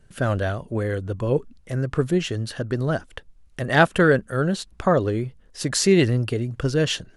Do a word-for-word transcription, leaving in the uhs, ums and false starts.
found out where the boat and the provisions had been left, and after an earnest parley, succeeded in getting possession.